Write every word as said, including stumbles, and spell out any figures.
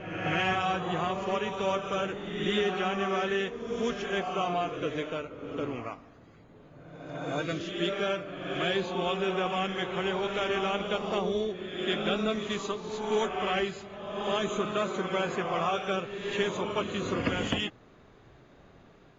मैं आज यहाँ फौरी तौर पर लिए जाने वाले कुछ इक़दाम का जिक्र करूँगा। मैडम स्पीकर, मैं इस मौजूद ज़बान में खड़े होकर ऐलान करता हूँ कि गंदम की स्पोर्ट प्राइस पाँच सौ दस रुपए से बढ़ाकर छह सौ पच्चीस रुपए